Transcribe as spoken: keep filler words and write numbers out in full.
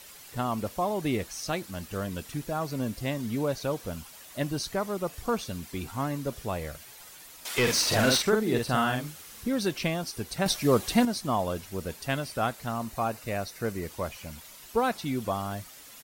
dot com to follow the excitement during the two thousand ten U S Open and discover the person behind the player. It's tennis trivia time. Here's a chance to test your tennis knowledge with a tennis dot com podcast trivia question. Brought to you by